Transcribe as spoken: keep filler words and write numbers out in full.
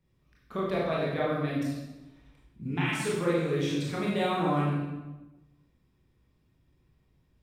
cooked up by the government, massive regulations coming down on